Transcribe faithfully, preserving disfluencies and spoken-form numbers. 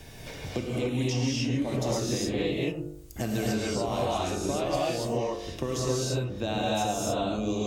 but in which you participate in, and there's a prize. The prize for the person that uh, will